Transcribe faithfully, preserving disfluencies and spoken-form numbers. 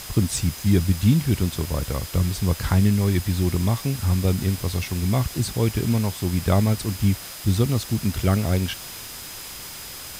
Prinzip, wie er bedient wird und so weiter. Da müssen wir keine neue Episode machen, haben wir im Irgendwasser schon gemacht, ist heute immer noch so wie damals und die besonders guten Klangeigenschaften